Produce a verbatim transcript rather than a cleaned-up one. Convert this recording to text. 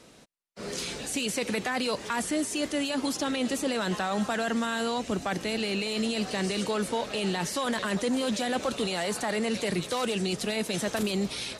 Sí, secretario, hace siete días justamente se levantaba un paro armado por parte del E L N y el Clan del Golfo en la zona. ¿Han tenido ya la oportunidad de estar en el territorio? El ministro de Defensa también